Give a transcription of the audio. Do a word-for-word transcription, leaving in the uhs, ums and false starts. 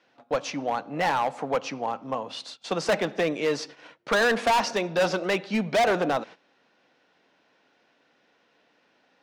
what you want now for what you want most. So the second thing is prayer and fasting doesn't make you better than others.